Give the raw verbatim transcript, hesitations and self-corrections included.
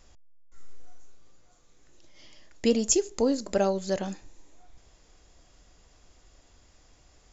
перейти в поиск браузера